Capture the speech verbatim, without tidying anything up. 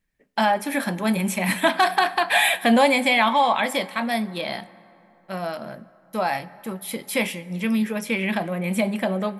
呃，就是很多年前，很多年前，然后而且他们也，呃，对，就确确实，你这么一说，确实很多年前，你可能都